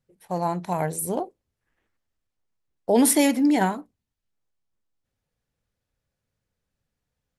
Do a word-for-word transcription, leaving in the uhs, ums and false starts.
falan tarzı. Onu sevdim ya.